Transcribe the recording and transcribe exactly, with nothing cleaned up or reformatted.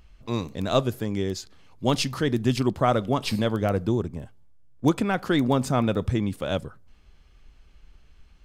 Mm. And the other thing is, once you create a digital product once, you never got to do it again. What can I create one time that'll pay me forever?